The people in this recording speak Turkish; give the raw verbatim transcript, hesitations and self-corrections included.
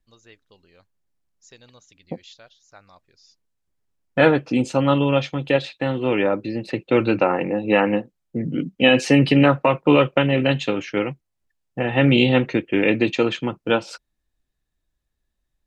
da zevkli oluyor. Senin nasıl gidiyor işler? Sen ne yapıyorsun? Evet, insanlarla uğraşmak gerçekten zor ya. Bizim sektörde de aynı. Yani yani seninkinden farklı olarak ben evden çalışıyorum. E, Hem iyi hem kötü. Evde çalışmak biraz